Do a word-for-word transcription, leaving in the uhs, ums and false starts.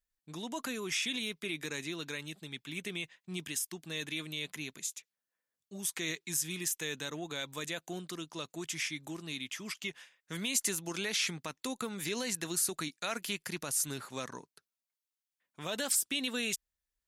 Глубокое ущелье перегородило гранитными плитами неприступная древняя крепость. Узкая извилистая дорога, обводя контуры клокочущей горной речушки, вместе с бурлящим потоком велась до высокой арки крепостных ворот. Вода, вспениваясь,